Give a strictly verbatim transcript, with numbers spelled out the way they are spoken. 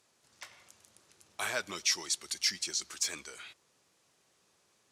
I had no choice but to treat you as a pretender.